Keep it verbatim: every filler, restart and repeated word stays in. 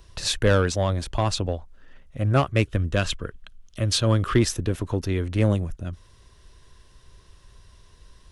to spare as long as possible and not make them desperate, and so increase the difficulty of dealing with them.